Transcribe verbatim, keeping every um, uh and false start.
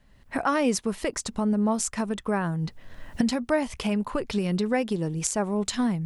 Her eyes were fixed upon the moss-covered ground, and her breath came quickly and irregularly several times.